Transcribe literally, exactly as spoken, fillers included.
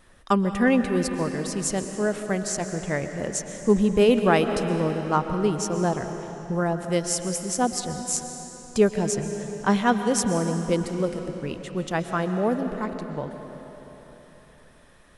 On returning to his quarters, he sent for a French secretary of his, whom he bade write to the Lord of La Palisse a letter, whereof this was the substance. Dear cousin, I have this morning been to look at the breach, which I find more than practicable.